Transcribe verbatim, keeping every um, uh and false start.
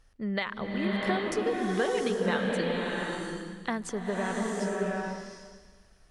Now we've come to the Burning Mountain, answered the rabbit.